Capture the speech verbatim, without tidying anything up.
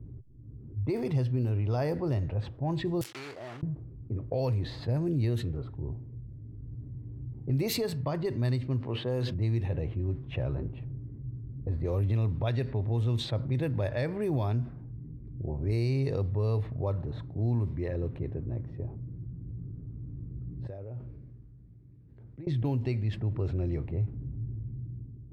David has been a reliable and responsible A M in all his seven years in the school. In this year's budget management process, David had a huge challenge, as the original budget proposals submitted by everyone were way above what the school would be allocated next year. Sarah, please don't take this too personally, okay?